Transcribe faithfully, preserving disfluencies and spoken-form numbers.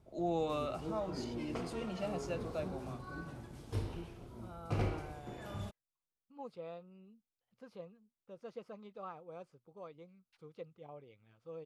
我好奇，所以你现在还是在做代工吗？呃，目前之前的这些生意都还维持，不过已经逐渐凋零了，所以